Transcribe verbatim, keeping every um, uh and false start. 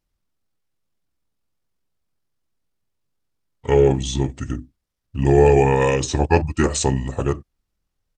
اه بالظبط كده. اللي هو صفقات بتحصل حاجات.